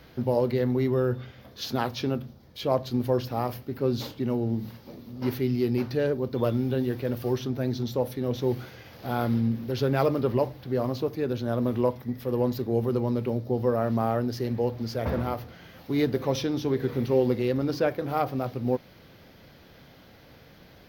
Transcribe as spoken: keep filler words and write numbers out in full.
ball game. We were snatching at shots in the first half because, you know, you feel you need to with the wind and you're kind of forcing things and stuff, you know. So um, there's an element of luck, to be honest with you. There's an element of luck for the ones that go over, the one that don't go over. Armagh in the same boat in the second half. We had the cushion so we could control the game in the second half, and that put more